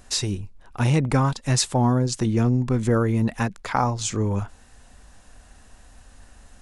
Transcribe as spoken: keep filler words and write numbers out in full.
See, I had got as far as the Young Bavarian at Karlsruhe.